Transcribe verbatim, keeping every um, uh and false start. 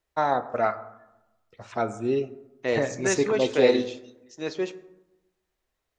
pra, pra fazer. É, É, se não nas sei como suas é que é férias, aí. se nas suas